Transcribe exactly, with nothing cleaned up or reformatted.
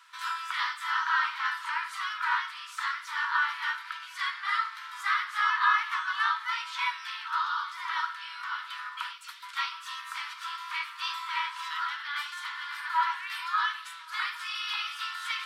Santa, I have tarts and brandy. Santa, I have cookies and milk. Santa, I have a lovely chimney, all to help you on your meat. nineteen, seventeen, fifteen, thirty, eleven, nine, seven, five, three, one, twenty, eighteen, sixteen.